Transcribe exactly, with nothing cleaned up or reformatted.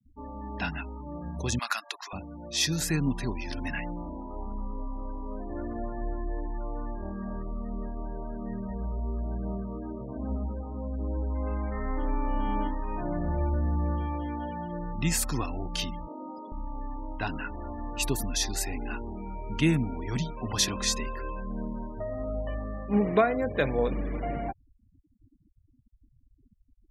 だが小島監督は修正の手を緩めない。リスクは大きい。だが一つの修正がゲームをより面白くしていく。場合によってはもう